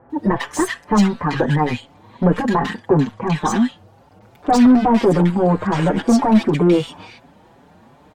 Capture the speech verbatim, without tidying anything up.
rất đặc sắc trong thảo luận này. Mời các bạn cùng theo dõi. Trong hơn ba giờ đồng hồ thảo luận xung quanh chủ đề